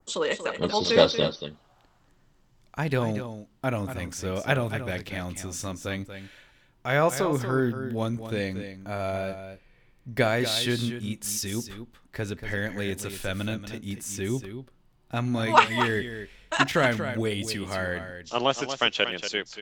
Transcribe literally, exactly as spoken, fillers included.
socially acceptable to. That's disgusting. I don't, I don't, I don't I think so. so. I don't think I don't that think counts, that counts as something. something. I also, I also heard, heard one thing, thing uh, guys, guys shouldn't, shouldn't eat soup, because apparently, apparently it's effeminate, it's effeminate to eat soup. soup. I'm like, you're, you're trying, trying way, way too hard. hard. Unless it's Unless French, French onion soup. soup.